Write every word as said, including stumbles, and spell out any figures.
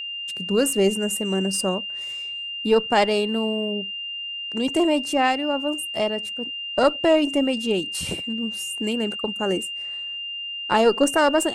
acho que duas vezes na semana só. E eu parei no, no intermediário avançado. Era tipo upper intermediate. Não, s- nem lembro como falei isso. Aí eu gostava bastante.